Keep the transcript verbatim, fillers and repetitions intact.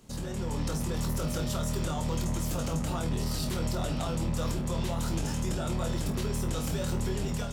Und das Netz ist dann sein Scheißgelaber, du bist verdammt peinlich. Ich könnte ein Album darüber machen, wie langweilig du bist, und das wäre weniger